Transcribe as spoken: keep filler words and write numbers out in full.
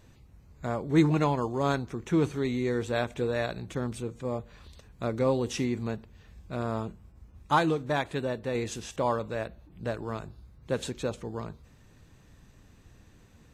Uh, we went on a run for two or three years after that in terms of uh, uh, goal achievement. Uh, I look back to that day as the start of that, that run, that successful run.